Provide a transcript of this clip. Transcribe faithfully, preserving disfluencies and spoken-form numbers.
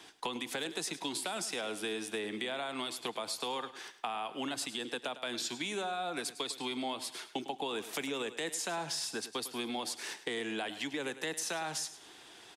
con diferentes circunstancias, desde enviar a nuestro pastor a una siguiente etapa en su vida. Después tuvimos un poco de frío de Texas, después tuvimos eh, la lluvia de Texas.